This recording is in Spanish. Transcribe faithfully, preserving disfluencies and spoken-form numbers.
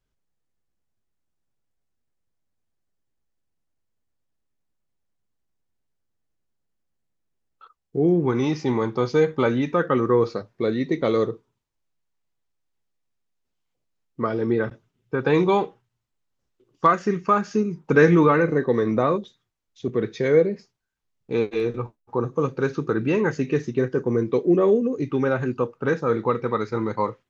Uh, buenísimo. Entonces, playita calurosa, playita y calor. Vale, mira, te tengo fácil, fácil, tres lugares recomendados, súper chéveres. Eh, los conozco los tres súper bien, así que si quieres te comento uno a uno y tú me das el top tres a ver cuál te parece el mejor.